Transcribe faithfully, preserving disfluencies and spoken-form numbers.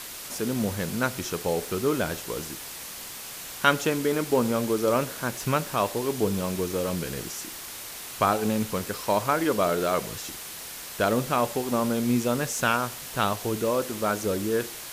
مسئله مهم، نه پیش پا افتاده و لجبازی. همچنین بین بنیانگذاران حتما توافق بنیانگذاران بنویسید. فرق نمی‌کنه که خواهر یا برادر باشید. در اون توافق نامه میزان سهم، تعهدات، وظایف